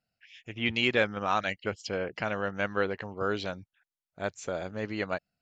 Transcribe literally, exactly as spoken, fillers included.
If you need a mnemonic just to kind of remember the conversion, that's uh, maybe you might.